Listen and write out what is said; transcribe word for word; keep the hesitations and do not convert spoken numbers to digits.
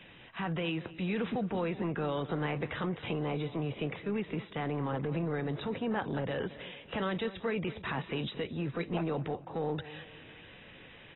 have these beautiful boys and girls and they become teenagers and you think, who is this standing in my living room? And talking about letters, can I just read this passage that you've written in your book called